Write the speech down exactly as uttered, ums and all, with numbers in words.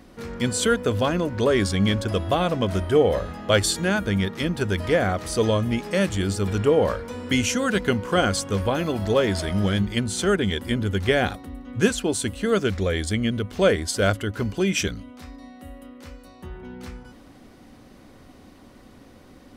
Insert the vinyl glazing into the bottom of the door by snapping it into the gaps along the edges of the door. Be sure to compress the vinyl glazing when inserting it into the gap. This will secure the glazing into place after completion.